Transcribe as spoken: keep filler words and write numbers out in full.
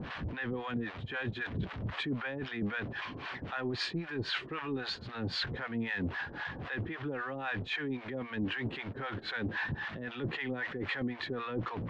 never wanted to judge it too badly, but I would see this frivolousness coming in, that people arrive chewing gum and drinking Cokes and, and looking like they're coming to a local